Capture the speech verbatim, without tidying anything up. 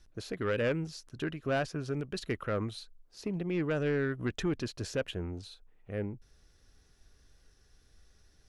The cigarette ends, the dirty glasses, and the biscuit crumbs seem to me rather gratuitous deceptions, and